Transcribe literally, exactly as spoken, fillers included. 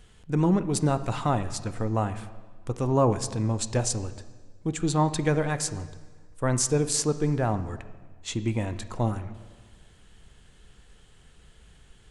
The moment was not the highest of her life, but the lowest and most desolate, which was altogether excellent, for instead of slipping downward, she began to climb.